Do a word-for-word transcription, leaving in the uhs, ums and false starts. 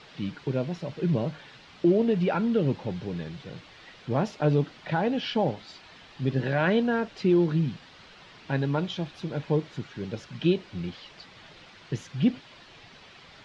oder was auch immer, ohne die andere Komponente. Du hast also keine Chance, mit reiner Theorie eine Mannschaft zum Erfolg zu führen. Das geht nicht. Es gibt